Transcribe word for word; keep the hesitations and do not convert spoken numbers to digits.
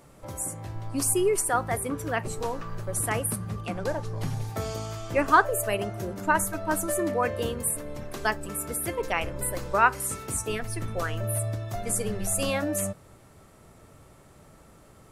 You see yourself as intellectual, precise, and analytical. Your hobbies might include crossword puzzles and board games, collecting specific items like rocks, stamps, or coins, visiting museums,